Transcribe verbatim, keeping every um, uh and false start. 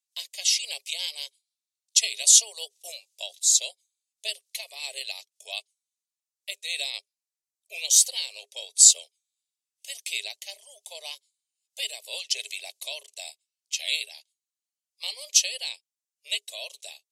A Cascina Piana c'era solo un pozzo per cavare l'acqua, ed era uno strano pozzo, perché la carrucola per avvolgervi la corda c'era, ma non c'era né corda